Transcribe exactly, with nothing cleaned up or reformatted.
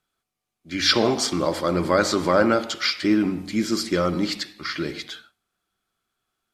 Die Chancen auf eine weiße Weihnacht stehen dieses Jahr nicht schlecht.